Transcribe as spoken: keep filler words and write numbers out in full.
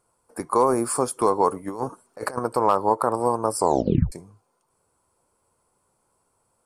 Το απαιτητικό ύφος του αγοριού έκανε τον Λαγόκαρδο να δοκιμάσει.